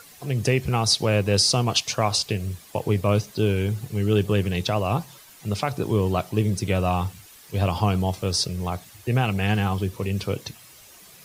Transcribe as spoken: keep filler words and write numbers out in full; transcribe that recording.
something deep in us where there's so much trust in what we both do, and we really believe in each other. And the fact that we were like living together, we had a home office, and like the amount of man hours we put into it to